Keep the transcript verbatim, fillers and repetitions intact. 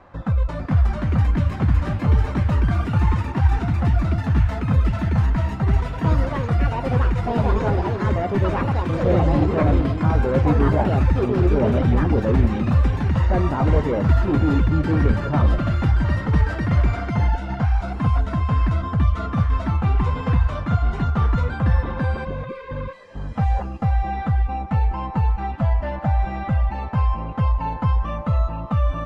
三 w 点速度基金点 com。